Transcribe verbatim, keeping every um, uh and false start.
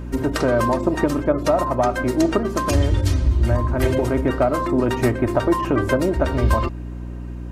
इस मौसम केंद्र के अनुसार हवा की ऊपरी सतह में घने कोहरे के कारण सूरज की तपिश जमीन तक नहीं पहुंची।